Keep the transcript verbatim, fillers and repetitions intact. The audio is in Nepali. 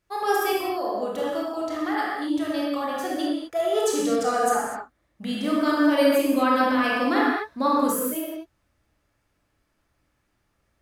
म बसेको होटलको कोठामा इन्टरनेट कनेक्सन निकै छिटो चल्छ। भिडियो कन्फरेन्सिङ गर्न पाएकोमा म खुसी।